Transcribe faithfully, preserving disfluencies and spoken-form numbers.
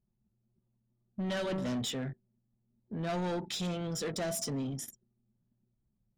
No adventure, no old kings or destinies.